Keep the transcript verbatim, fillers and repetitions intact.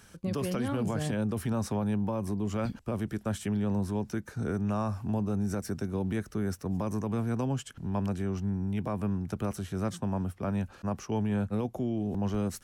Dostaliśmy pieniądze. Właśnie dofinansowanie bardzo duże, prawie piętnaście milionów złotych na modernizację tego obiektu. Jest to bardzo dobra wiadomość. Mam nadzieję, że niebawem te prace się zaczną. Mamy w planie na przełomie roku, może